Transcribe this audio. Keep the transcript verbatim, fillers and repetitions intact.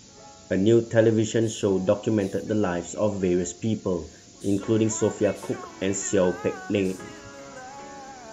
A new television show documented the lives of various people, including Sophia Cook and Seow Baek-lim.